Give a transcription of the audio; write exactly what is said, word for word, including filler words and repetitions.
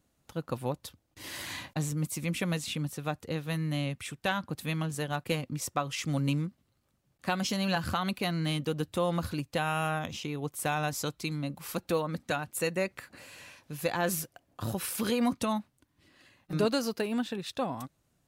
רכבות. אז מציבים שם איזושהי מצבת אבן פשוטה, כותבים על זה רק מספר שמונים. כמה שנים לאחר מכן דודתו מחליטה שהיא רוצה לעשות עם גופתו המתה צדק, ואז חופרים אותו. דודה זאת האימא של אשתו.